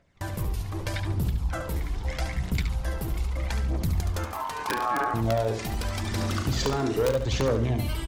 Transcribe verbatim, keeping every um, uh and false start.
Uh, he slams right up the shore, yeah.